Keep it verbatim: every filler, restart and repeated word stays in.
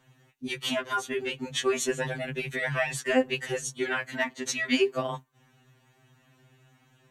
you can't possibly be making choices that are going to be for your highest good because you're not connected to your vehicle.